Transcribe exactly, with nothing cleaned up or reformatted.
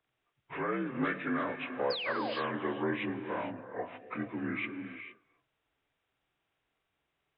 Play Making Out by Alexander Rosenbaum of People Music.